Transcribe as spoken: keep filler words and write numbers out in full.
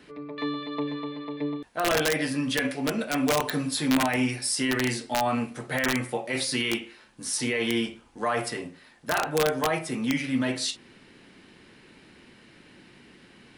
Hello ladies and gentlemen, and welcome to my series on preparing for F C E and C A E writing. That word writing usually makes